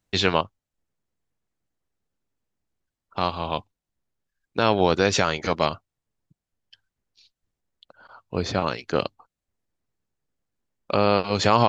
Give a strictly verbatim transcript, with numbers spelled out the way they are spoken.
你是吗？好好好，那我再想一个吧。我想一个，呃，我想好